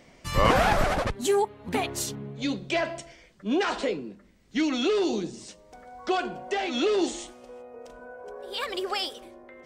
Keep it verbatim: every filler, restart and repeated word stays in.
You bitch! You get nothing! You lose! Good day, lose! Amity, wait!